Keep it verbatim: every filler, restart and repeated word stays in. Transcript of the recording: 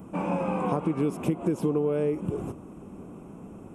Happy to just kick this one away.